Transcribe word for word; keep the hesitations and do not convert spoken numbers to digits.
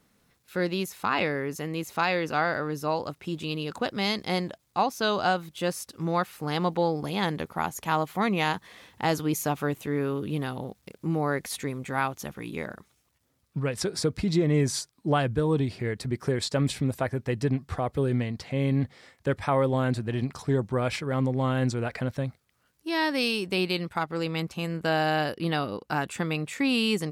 for these fires. And these fires are a result of P G and E equipment and also of just more flammable land across California as we suffer through, you know, more extreme droughts every year. Right. So so P G and E's liability here, to be clear, stems from the fact that they didn't properly maintain their power lines, or they didn't clear brush around the lines, or that kind of thing? Yeah, they, they didn't properly maintain the, you know, uh, trimming trees and